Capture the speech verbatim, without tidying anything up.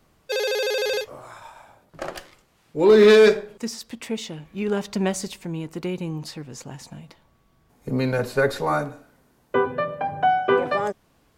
Wooly here. This is Patricia. You left a message for me at the dating service last night. You mean that sex line?